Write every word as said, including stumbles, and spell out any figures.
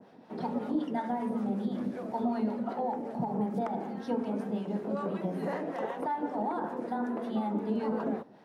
特に長い爪に思いを込めて表現している踊りです。最後はランティエンっていう